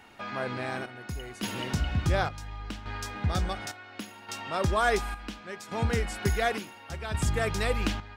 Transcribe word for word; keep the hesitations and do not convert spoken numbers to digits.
My man on the case, his name. Yeah. My, my, my wife makes homemade spaghetti. I got Scagnetti.